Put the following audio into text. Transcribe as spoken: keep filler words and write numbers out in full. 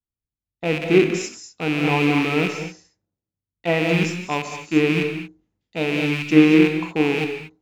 Ethics Anonymous, Alice of Skin, and J. Cole.